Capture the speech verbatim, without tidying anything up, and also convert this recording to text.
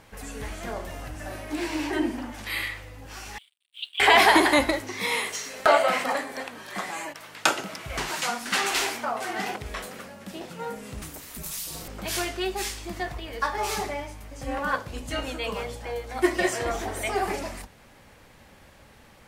え、これ T シャツ着せちゃっていいですか？あ、大丈夫です。それは一応にねん限定の